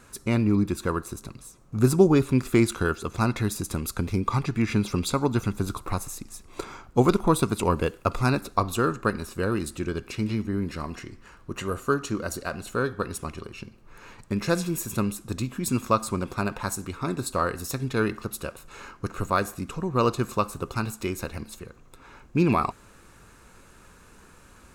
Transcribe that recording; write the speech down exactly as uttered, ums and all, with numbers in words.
and newly discovered systems. Visible wavelength phase curves of planetary systems contain contributions from several different physical processes. Over the course of its orbit, a planet's observed brightness varies due to the changing viewing geometry, which is referred to as the atmospheric brightness modulation. In transiting systems, the decrease in flux when the planet passes behind the star is a secondary eclipse depth, which provides the total relative flux of the planet's day-side hemisphere. Meanwhile,